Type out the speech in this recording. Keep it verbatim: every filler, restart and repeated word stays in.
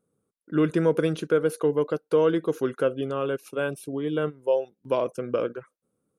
L'ultimo principe vescovo cattolico fu il cardinale Franz Wilhelm von Wartenberg.